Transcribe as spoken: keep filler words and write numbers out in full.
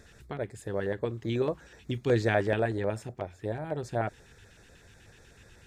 para que se vaya contigo y pues ya, ya la llevas a pasear, o sea,